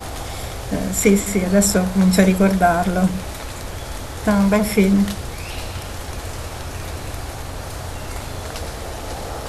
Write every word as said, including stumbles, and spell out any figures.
Eh, sì, sì, adesso comincio a ricordarlo. È un bel film.